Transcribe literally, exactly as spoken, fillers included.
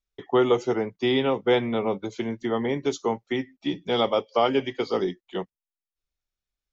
e quello fiorentino vennero definitivamente sconfitti nella battaglia di Casalecchio.